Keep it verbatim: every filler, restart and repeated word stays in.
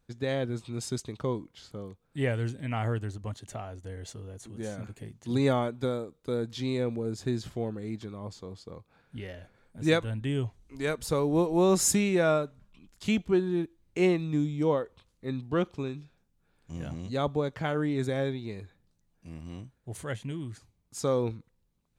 His dad is an assistant coach, so yeah. There's and I heard there's a bunch of ties there, so that's what's yeah. indicates. Leon, the the G M was his former agent, also. So yeah, that's yep. a done deal. Yep. So we'll we'll see. Uh, keep it in New York, in Brooklyn. Yeah, mm-hmm. Y'all boy Kyrie is at it again. Mm-hmm. Well, fresh news. So